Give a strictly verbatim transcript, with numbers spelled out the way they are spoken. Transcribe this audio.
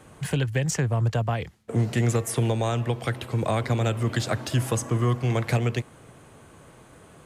Philipp Wenzel war mit dabei. Im Gegensatz zum normalen Blockpraktikum A kann man halt wirklich aktiv was bewirken. Man kann mit den